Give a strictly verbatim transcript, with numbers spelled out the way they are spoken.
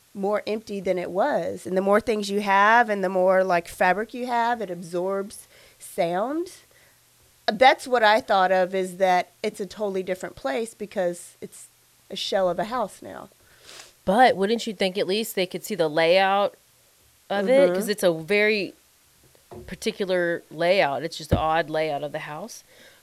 more empty than it was. And the more things you have and the more like fabric you have, it absorbs sound. That's what I thought of, is that it's a totally different place because it's a shell of a house now. But wouldn't you think at least they could see the layout of mm-hmm. it? Because it's a very particular layout. It's just an odd layout of the house.